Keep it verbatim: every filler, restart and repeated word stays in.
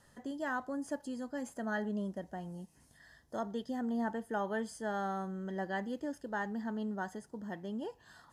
आती है कि आप उन सब चीज़ों का इस्तेमाल भी नहीं कर पाएंगे। तो अब देखिए हमने यहाँ पे फ्लावर्स लगा दिए थे, उसके बाद में हम इन वासेस को भर देंगे